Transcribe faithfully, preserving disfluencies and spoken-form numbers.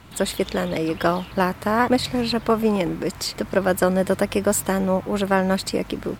oświetlane jego lata. Myślę, że powinien być doprowadzony do takiego stanu używalności, jaki był